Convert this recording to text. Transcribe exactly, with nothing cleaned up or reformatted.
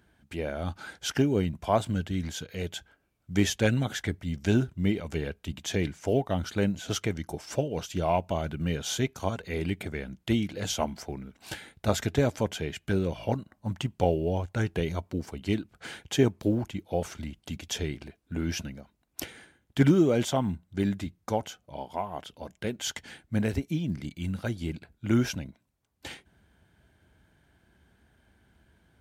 Bjerre skriver i en pressemeddelelse, at hvis Danmark skal blive ved med at være et digitalt foregangsland, så skal vi gå forrest i arbejdet med at sikre, at alle kan være en del af samfundet. Der skal derfor tages bedre hånd om de borgere, der i dag har brug for hjælp til at bruge de offentlige digitale løsninger. Det lyder jo alt sammen vældig godt og rart og dansk, men er det egentlig en reel løsning?